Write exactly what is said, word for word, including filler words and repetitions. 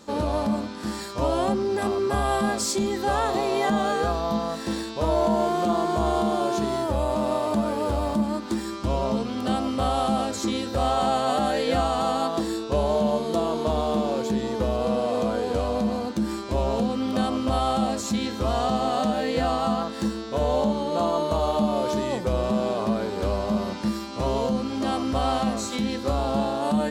Om Namah Shivaya. Om Namah Shivaya. Om Namah Shivaya. Om Namah Shivaya. Om Namah Shivaya. Om Namah Shivaya. Om Namah Shivaya.